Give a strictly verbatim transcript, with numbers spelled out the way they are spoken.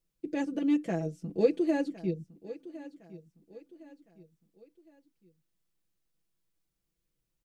e perto da minha casa. Oito reais o quilo. Oito reais o quilo. Oito reais o quilo. Oito reais o quilo.